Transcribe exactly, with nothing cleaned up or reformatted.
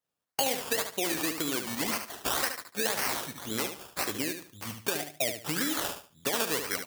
offerte pour les automobilistes, chaque place supprimée, c'est donc du temps en plus dans la voiture.